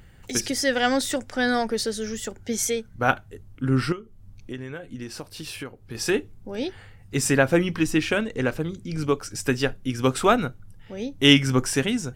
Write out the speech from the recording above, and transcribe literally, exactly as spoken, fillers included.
Est-ce que c'est vraiment surprenant que ça se joue sur P C ? Bah, le jeu, Elena, il est sorti sur P C. Oui. Et c'est la famille PlayStation et la famille Xbox. C'est-à-dire Xbox One oui. et Xbox Series